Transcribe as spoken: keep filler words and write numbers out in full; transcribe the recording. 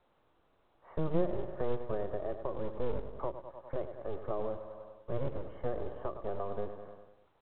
Sylvia is praised where the airport waiting with props, flags and flowers, ready to cheer and shout their loudest.